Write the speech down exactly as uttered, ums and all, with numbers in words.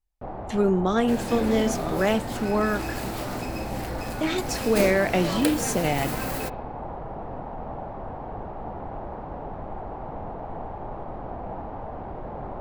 through mindfulness, breath work. That's where, as you said,